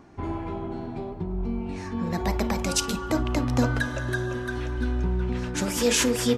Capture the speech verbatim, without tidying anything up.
На потопоточке топ-топ-топ. Шухи-шухи,